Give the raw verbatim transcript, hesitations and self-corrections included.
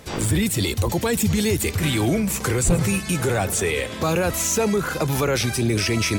Зрители, покупайте билетик. Триумф красоты и грации. Парад самых обворожительных женщин